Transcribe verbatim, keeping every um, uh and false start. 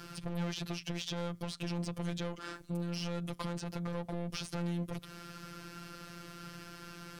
Wspomniałeś się, to rzeczywiście polski rząd zapowiedział, że do końca tego roku przestanie import